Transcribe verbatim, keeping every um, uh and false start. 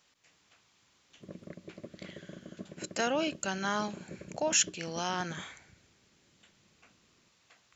второй канал кошки лана